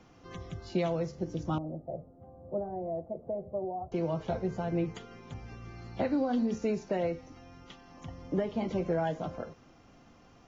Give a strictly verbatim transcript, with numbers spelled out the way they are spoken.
She always puts a smile on her face. When I uh, take Faith for a walk, she walks right beside me. Everyone who sees Faith, they can't take their eyes off her.